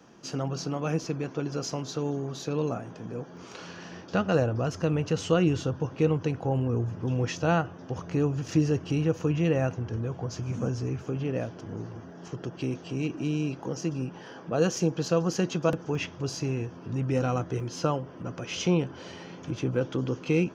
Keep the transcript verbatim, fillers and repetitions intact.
senão você não vai receber atualização do seu celular, entendeu? Então, galera, basicamente é só isso. É porque não tem como eu, eu mostrar, porque eu fiz aqui e já foi direto, entendeu? Consegui fazer e foi direto. Eu futuquei aqui e consegui. Mas assim, pessoal, você ativar depois que você liberar lá a permissão da pastinha e tiver tudo ok,